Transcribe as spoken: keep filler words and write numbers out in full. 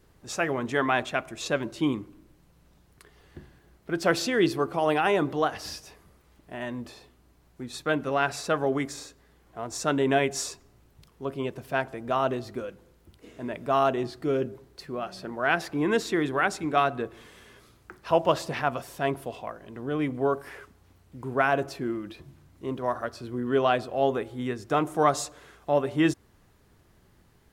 The second one, Jeremiah chapter seventeen. But it's our series we're calling I Am Blessed. And we've spent the last several weeks on Sunday nights looking at the fact that God is good and that God is good to us. And we're asking, in this series, we're asking God to help us to have a thankful heart and to really work gratitude into our hearts as we realize all that He has done for us, all that He is.